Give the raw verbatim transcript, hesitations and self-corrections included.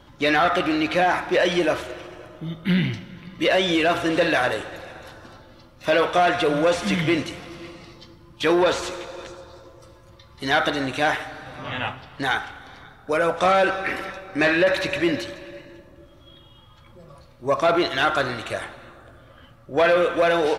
ينعقد النكاح بأي لفظ بأي لفظ دل عليه. فلو قال جوزتك بنتي جوزتك ينعقد النكاح؟ نعم. نعم. ولو قال ملكتك بنتي وقبل انعقد النكاح. ولو, ولو